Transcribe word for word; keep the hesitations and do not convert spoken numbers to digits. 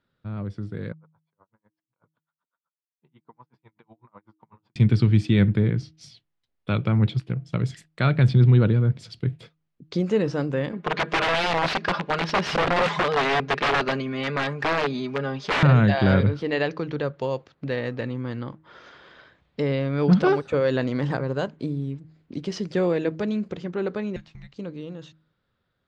A veces de relaciones y tal. Y cómo se siente uno, a veces cómo no se siente suficiente. Es, es- trata muchos temas. A veces cada canción es muy variada en ese aspecto. Qué interesante, ¿eh? Porque para la música japonesa es solo de, de claro, de anime, manga y bueno, en general, Ay, la- claro. en general cultura pop de, de anime, ¿no? Eh, me gusta Ajá. mucho el anime, la verdad. Y, y qué sé yo, el opening, por ejemplo, el opening de Shingeki no Kyojin es